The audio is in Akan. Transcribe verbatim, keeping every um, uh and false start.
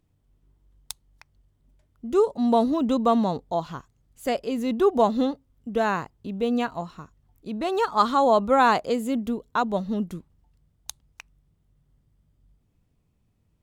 Du mbɔho du bɔmɔ ɔha. Sɛ ezi du bɔho du a, ibenya ɔha. Ibenya ɔha wɔ bere a ezi du abɔho du.